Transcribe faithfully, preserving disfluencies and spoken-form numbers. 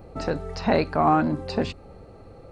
to take on, to